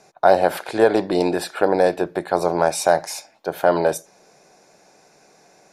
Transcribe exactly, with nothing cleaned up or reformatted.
I have clearly been discriminated because of my sex, the feminist